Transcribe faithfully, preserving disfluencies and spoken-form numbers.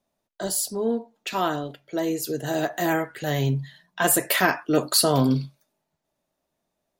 A small child plays with her airplane as a cat looks on.